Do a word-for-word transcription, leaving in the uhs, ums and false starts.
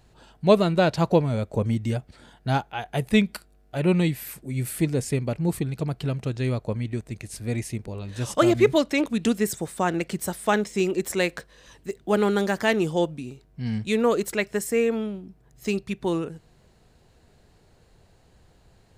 more than that hakuwa amewekwa media na I, I think I don't know if you feel the same, but more feel ni kama kila mtu ajaiwa kwa media think it's very simple. I'll just oh yeah, people think we do this for fun, like it's a fun thing. It's like wanaonanga kani hobby. Mm. You know, it's like the same thing people